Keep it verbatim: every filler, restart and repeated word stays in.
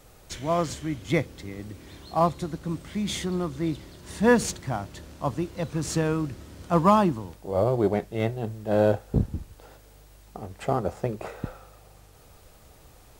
was rejected after the completion of the first cut of the episode Arrival. Well, we went in and uh, I'm trying to think.